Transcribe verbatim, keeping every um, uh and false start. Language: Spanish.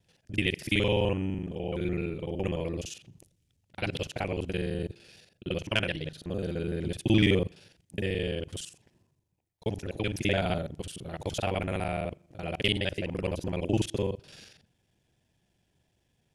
dirección o, el, o bueno, los altos cargos de los managers, ¿no? del, del estudio, eh, pues con frecuencia pues, acosaban a la, a la peña, decían, bueno, hasta mal gusto.